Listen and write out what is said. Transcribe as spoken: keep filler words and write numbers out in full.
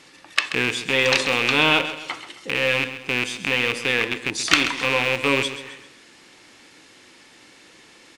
There's nails on that, and there's nails there. You can see on all of those